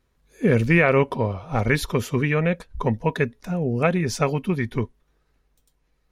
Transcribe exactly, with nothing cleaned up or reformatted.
Erdi Aroko harrizko zubi honek konpoketa ugari ezagutu ditu.